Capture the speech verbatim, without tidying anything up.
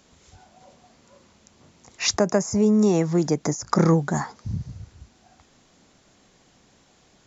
что то свиней выйдет из круга